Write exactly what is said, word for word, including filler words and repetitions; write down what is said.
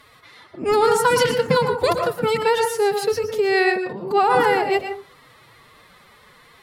Ну, на самом деле, тут много пунктов. Мне кажется, все-таки главное — это